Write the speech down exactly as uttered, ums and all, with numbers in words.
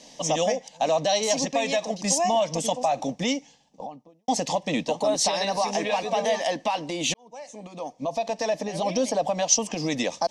mille euros. Alors derrière, si j'ai pas eu d'accomplissement, je me sens pas accompli. Le pognon, c'est trente minutes. Pourquoi, hein. Ça n'a rien à voir. Elle parle pas d'elle, elle parle des gens ouais. qui sont dedans. Mais enfin, quand elle a fait les enjeux, c'est la première chose que je voulais dire.